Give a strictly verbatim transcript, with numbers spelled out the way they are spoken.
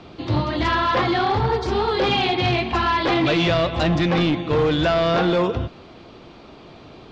लालो झूले रे पालने, मैया अंजनी को लालो।